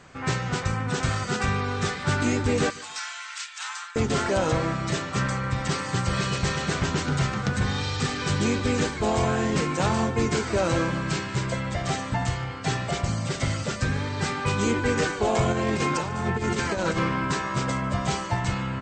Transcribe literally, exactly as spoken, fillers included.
You be the, be the girl. You be the boy and I'll be the girl. You be the boy and I'll be the girl.